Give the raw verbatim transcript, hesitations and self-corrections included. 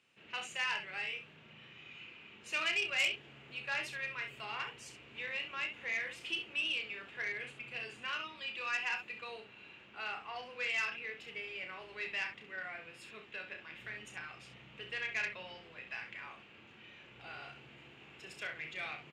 How sad, right? So anyway, you guys are in my thoughts. You're in my prayers. Keep me in your prayers, because not only do I have to go uh, all the way out here today and all the way back to where I was hooked up at my friend's house, but then I got to go all the way back out uh, to start my job.